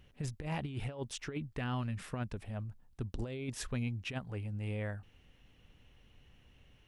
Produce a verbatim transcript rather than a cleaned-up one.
his bat he held straight down in front of him, the blade swinging gently in the air.